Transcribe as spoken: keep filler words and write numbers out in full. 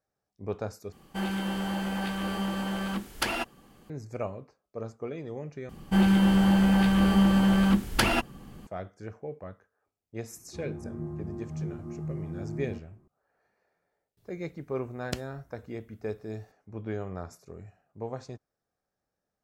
bo ta stos... Ten zwrot po raz kolejny łączy ją fakt, że chłopak jest strzelcem, kiedy dziewczyna przypomina zwierzę. Tak jak i porównania, tak i epitety budują nastrój, bo właśnie